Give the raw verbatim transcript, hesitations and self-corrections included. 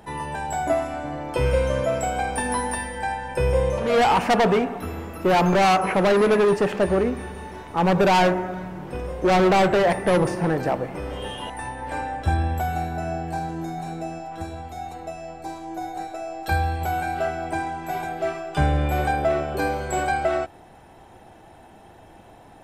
আমি আশাবাদী যে আমরা সবাই মিলে যদি চেষ্টা করি আমাদের আর্ট ওয়ার্ল্ড আর্টে একটা অবস্থানে যাবে।